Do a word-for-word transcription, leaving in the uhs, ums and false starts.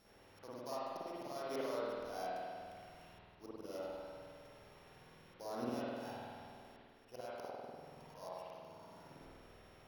from about twenty-five yards back with the line attack, jackal crossed